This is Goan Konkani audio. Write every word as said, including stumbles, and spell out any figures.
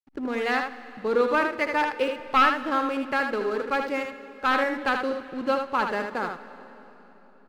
म्हणल्यार बरोबर तेका एक पांच धा मिनटां दवरपाचें कारण तातूंत उदक पातळटा.